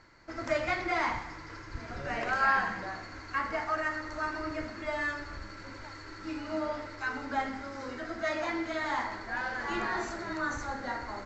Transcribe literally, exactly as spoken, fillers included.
Kebaikan enggak? Kebaikan. Ada orang tua mau nyebrang, bingung, kamu bantu, itu kebaikan enggak? Itu semua sedekah.